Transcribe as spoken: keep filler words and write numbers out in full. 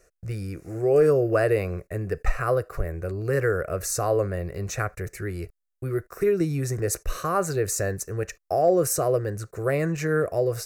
the royal wedding and the palanquin, the litter of Solomon in chapter three, we were clearly using this positive sense in which all of Solomon's grandeur, all of